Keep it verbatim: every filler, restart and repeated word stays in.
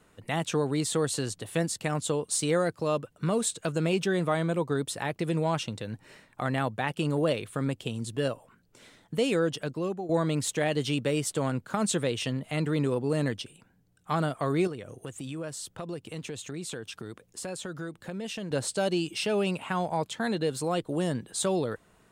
The Natural Resources Defense Council, Sierra Club, most of the major environmental groups active in Washington are now backing away from McCain's bill. They urge a global warming strategy based on conservation and renewable energy. Ana Aurelio with the U S Public Interest Research Group says her group commissioned a study showing how alternatives like wind, solar,